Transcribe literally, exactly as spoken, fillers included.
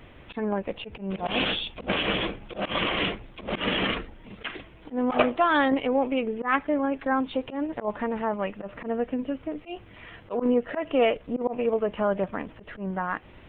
kind of like a chicken brush. And then when we're done, it won't be exactly like ground chicken. It will kind of have like this kind of a consistency. But when you cook it, you won't be able to tell a difference between that